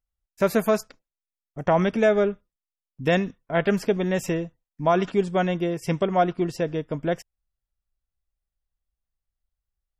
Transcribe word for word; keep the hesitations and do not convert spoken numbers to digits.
सबसे first atomic level, then atoms के मिलने से मॉलिक्यूल्स बनेंगे, सिंपल मॉलिक्यूल से आगे कम्प्लेक्स